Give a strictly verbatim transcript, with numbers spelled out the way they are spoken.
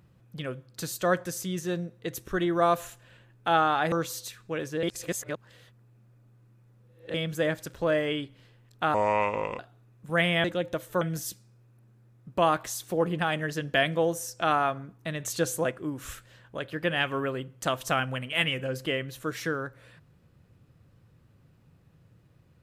you know, to start the season, it's pretty rough. Uh, first, what is it? Games they have to play. Uh, Rams, like the first Bucks, forty-niners, and Bengals. Um, and it's just like, oof. Like, you're going to have a really tough time winning any of those games for sure.